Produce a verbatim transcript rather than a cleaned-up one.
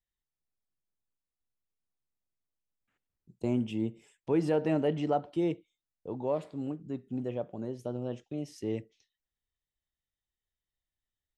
Entendi. Pois é, eu tenho vontade de ir lá porque eu gosto muito de comida japonesa, tá? Tenho vontade de conhecer.